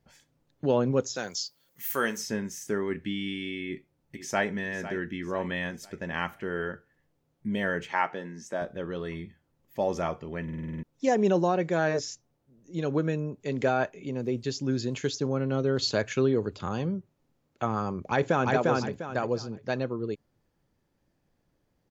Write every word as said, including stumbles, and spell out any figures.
Well, in what sense? For instance, there would be excitement, excitement there would be romance, excitement. But then after marriage happens, that, that really falls out the window. Yeah, I mean, a lot of guys, you know, women and guys, you know, they just lose interest in one another sexually over time. Um, I found, I found, wasn't, I found that wasn't, that never really.